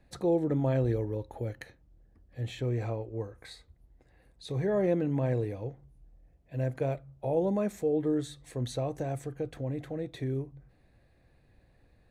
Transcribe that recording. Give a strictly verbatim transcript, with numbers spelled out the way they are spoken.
Let's go over to Mylio real quick and show you how it works. So here I am in Mylio, and I've got all of my folders from South Africa twenty twenty-two.